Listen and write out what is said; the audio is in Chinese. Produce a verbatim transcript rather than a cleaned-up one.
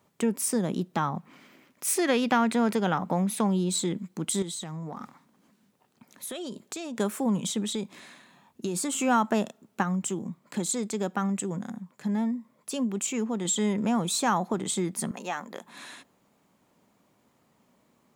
就刺了一刀。刺了一刀之后，这个老公送医是不治身亡。所以这个妇女是不是也是需要被帮助？可是这个帮助呢，可能进不去，或者是没有效，或者是怎么样的。